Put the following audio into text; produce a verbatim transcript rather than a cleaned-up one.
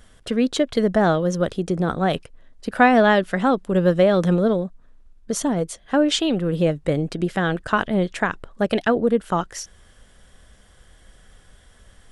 To reach up to the bell was what he did not like. To cry aloud for help would have availed him little. Besides, how ashamed would he have been to be found caught in a trap, like an outwitted fox.